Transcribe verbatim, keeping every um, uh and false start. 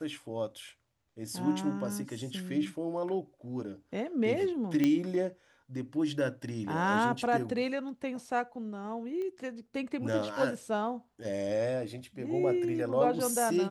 essas fotos. Esse último Ah, passeio que a gente fez sim. foi uma loucura. É Teve mesmo? trilha, depois da trilha, a Ah, gente para pegou. trilha eu não tenho saco, não. Ih, tem, tem que ter muita Não, a- disposição. é, a gente pegou uma Ih, trilha não gosto logo de andar,